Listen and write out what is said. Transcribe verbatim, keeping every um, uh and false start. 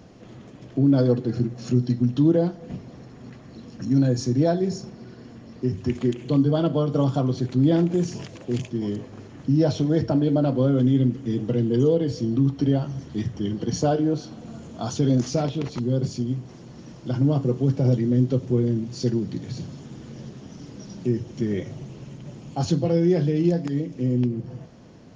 una de hortifruticultura y una de cereales, este, que, donde van a poder trabajar los estudiantes, este, y a su vez también van a poder venir emprendedores, industria, este, empresarios, a hacer ensayos y ver si las nuevas propuestas de alimentos pueden ser útiles. Este, hace un par de días leía que en